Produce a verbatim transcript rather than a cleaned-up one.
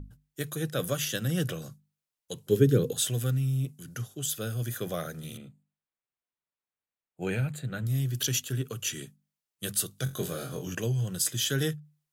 jako je ta vaše, nejedl, odpověděl oslovený v duchu svého vychování. Vojáci na něj vytřeštili oči. Něco takového už dlouho neslyšeli